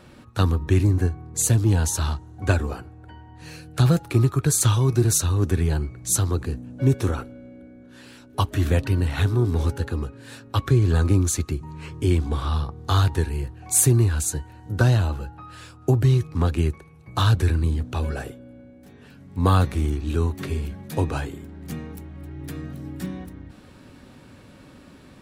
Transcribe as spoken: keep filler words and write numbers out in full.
තම බිරිඳ සැමියා සහ දරුවන්. තවත් කෙනෙකුට සහෝදර සහෝදරයන් සමග මිතුරන්. අපි වැටෙන හැම මොහොතකම අපේ ළඟින් සිටි ඒ මහා ආදරය, සෙනෙහස, දයාව ඔබේත් මගේත් ආදරණීය පවුලයි. මාගේ ලෝකේ ඔබයි.